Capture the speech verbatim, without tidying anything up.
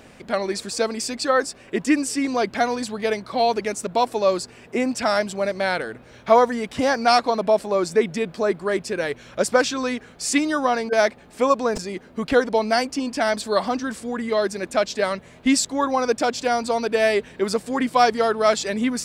Penalties for seventy-six yards. It didn't seem like penalties were getting called against the Buffaloes in times when it mattered. However, you can't knock on the Buffaloes. They did play great today, especially senior running back Phillip Lindsay, who carried the ball nineteen times for one hundred forty yards and a touchdown. He scored one of the touchdowns on the day. It was a forty-five yard rush, and he was